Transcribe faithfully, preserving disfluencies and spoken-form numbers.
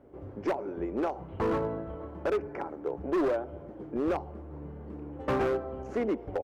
Jolly, no. Riccardo. Due. No. Filippo.